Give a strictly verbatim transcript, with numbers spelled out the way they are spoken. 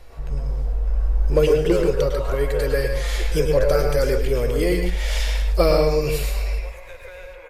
Mă implic în toate proiectele importante ale primăriei.